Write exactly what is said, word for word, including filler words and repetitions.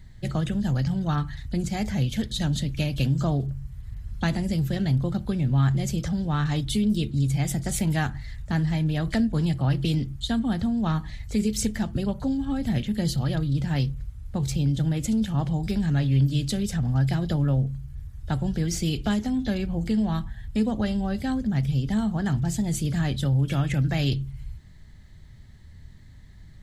一個鐘頭嘅通話，並且提出上述嘅警告。拜登政府一名高級官員話：呢次通話係專業而且實質性嘅，但係未有根本嘅改變。雙方嘅通話直接涉及美國公開提出嘅所有議題。目前仲未清楚普京係咪願意追尋外交道路。白宮表示，拜登對普京話：美國為外交同埋其他可能發生嘅事態做好咗準備。